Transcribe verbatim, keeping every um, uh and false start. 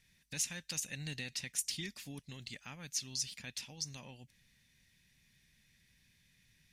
Weshalb das Ende der Textilquoten und die Arbeitslosigkeit tausender Europäer